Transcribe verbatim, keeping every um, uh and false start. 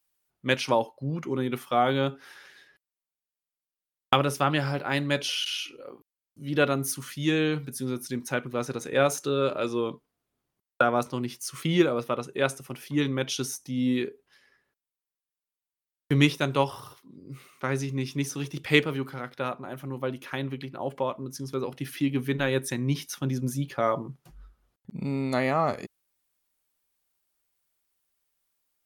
Match war auch gut, ohne jede Frage. Aber das war mir halt ein Match wieder dann zu viel, beziehungsweise zu dem Zeitpunkt war es ja das erste. Also da war es noch nicht zu viel, aber es war das erste von vielen Matches, die für mich dann doch, weiß ich nicht, nicht so richtig Pay-Per-View-Charakter hatten, einfach nur, weil die keinen wirklichen Aufbau hatten, beziehungsweise auch die vier Gewinner jetzt ja nichts von diesem Sieg haben. Naja,